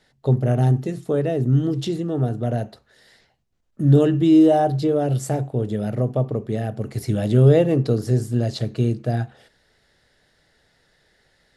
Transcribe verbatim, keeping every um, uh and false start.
Comprar antes fuera es muchísimo más barato. No olvidar llevar saco, llevar ropa apropiada, porque si va a llover, entonces la chaqueta.